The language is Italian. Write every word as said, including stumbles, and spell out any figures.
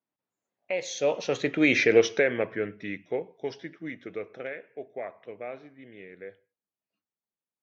Esso sostituisce lo stemma più antico, costituito da tre o quattro vasi di miele.